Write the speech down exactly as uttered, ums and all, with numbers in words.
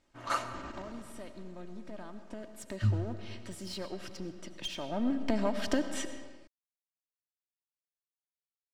Alles Invalidenrente zu bekommen, das ist ja oft mit Scham behaftet.